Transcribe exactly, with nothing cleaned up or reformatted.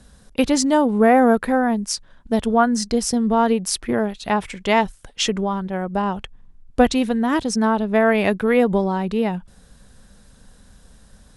It is no rare occurrence that one's disembodied spirit after death should wander about, but even that is not a very agreeable idea.